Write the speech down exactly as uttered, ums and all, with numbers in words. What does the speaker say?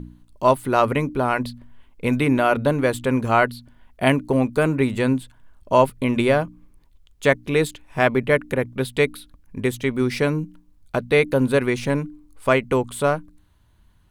of flowering plants in the northern Western Ghats and Konkan regions of India, checklist habitat characteristics, distribution ਅਤੇ conservation, phytoxa